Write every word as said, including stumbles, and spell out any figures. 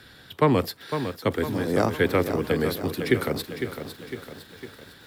pamats, pamats kāpēc mēs jā, šeit atrodamies. Mums taču ir kāds.